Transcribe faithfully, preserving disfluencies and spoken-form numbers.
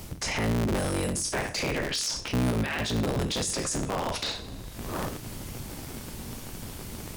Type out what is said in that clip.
ten million spectators. Can you imagine the logistics involved?